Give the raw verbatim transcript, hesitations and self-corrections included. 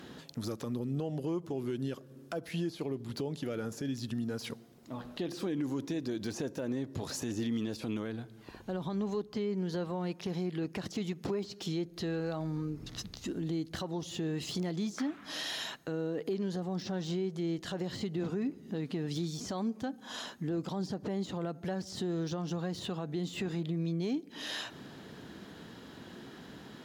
Nous vous attendons nombreux pour venir appuyer sur le bouton qui va lancer les illuminations. Alors, quelles sont les nouveautés de, de cette année pour ces illuminations de Noël ? Alors, en nouveauté, nous avons éclairé le quartier du Pouet qui est euh, en, les travaux se finalisent euh, et nous avons changé des traversées de rue euh, vieillissantes. Le grand sapin sur la place Jean Jaurès sera bien sûr illuminé.